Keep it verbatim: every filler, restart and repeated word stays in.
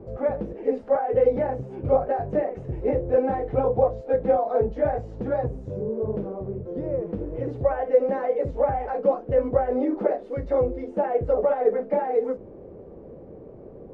Preps, it's Friday, yes, got that text. Hit the nightclub, watch the girl undress, dress. Yeah, it's Friday night, it's right. I got them brand new crepes with chunky sides. I ride with guys with